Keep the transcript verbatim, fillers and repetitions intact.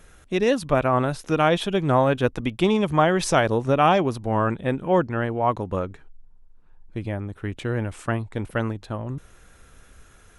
It is but honest that I should acknowledge at the beginning of my recital that I was born an ordinary wogglebug, began the creature in a frank and friendly tone.